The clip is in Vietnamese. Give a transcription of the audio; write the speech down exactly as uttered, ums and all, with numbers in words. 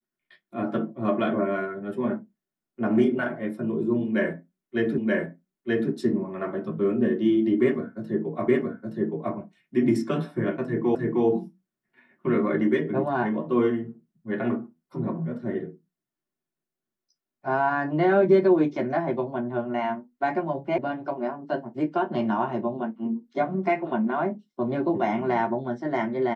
À, tập hợp lại và nói chung là làm mịn lại cái phần nội dung để lên thuyết để lên thuyết trình hoặc là làm bài tập lớn để đi debate với các thầy cô à biết với các thầy cô à, đi discuss với các thầy cô thầy cô không được gọi debate bởi Đúng vì rồi. thấy bọn tôi về năng lực không hợp với các thầy được. À, nếu với cái quy trình đó thì bọn mình thường làm ba cái môn khác bên công nghệ thông tin hoặc viết code này nọ thì bọn mình giống cái của mình nói, còn như của bạn là bọn mình sẽ làm như là